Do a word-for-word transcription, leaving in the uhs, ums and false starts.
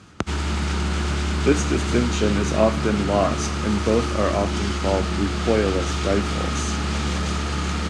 This distinction is often lost, and both are often called recoilless rifles.